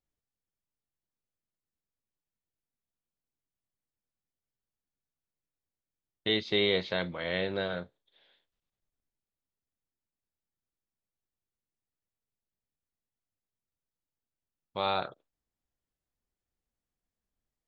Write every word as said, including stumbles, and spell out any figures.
Sí, sí, esa es buena. Gua-